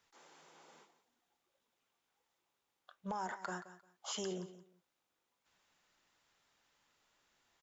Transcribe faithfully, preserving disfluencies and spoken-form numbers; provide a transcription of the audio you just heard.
марка фильм